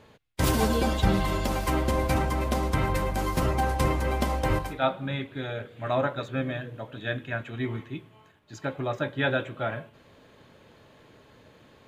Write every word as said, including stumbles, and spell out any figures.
रात में एक मढ़ौरा कस्बे में डॉक्टर जैन के यहाँ चोरी हुई थी, जिसका खुलासा किया जा चुका है।